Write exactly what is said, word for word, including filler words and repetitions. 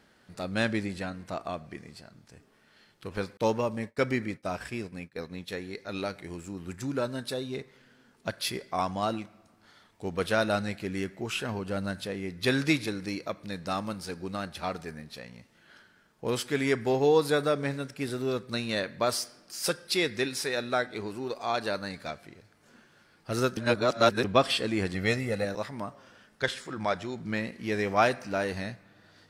मैं भी नहीं जानता, आप भी नहीं जानते। तो फिर तौबा में कभी भी ताख़ीर नहीं करनी चाहिए, अल्लाह के हुजूर रुजू लाना चाहिए, अच्छे आमाल को बचा लाने के लिए कोशिश हो जाना चाहिए, जल्दी जल्दी अपने दामन से गुनाह झाड़ देने चाहिए। और उसके लिए बहुत ज़्यादा मेहनत की ज़रूरत नहीं है, बस सच्चे दिल से अल्लाह के हुजूर आ जाना ही काफ़ी है। हज़रत बख्श अली हजवेरी अलैहि रहमा कश्फुल माजूब में ये रिवायत लाए हैं